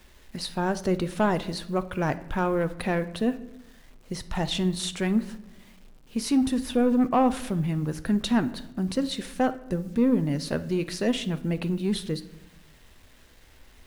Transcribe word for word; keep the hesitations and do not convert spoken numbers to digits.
As far as they defied his rock-like power of character, his passionate strength, he seemed to throw them off from him with contempt, until she felt the weariness of the exertion of making useless.